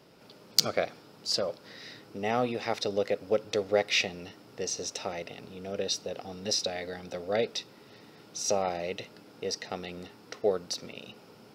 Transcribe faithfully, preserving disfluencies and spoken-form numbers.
Okay, so now you have to look at what direction this is tied in. You notice that on this diagram, the right side is coming towards me.